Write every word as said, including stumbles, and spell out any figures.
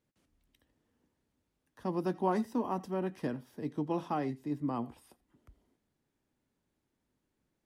Cafodd y gwaith o adfer y cyrff ei gwblhau ddydd Mawrth.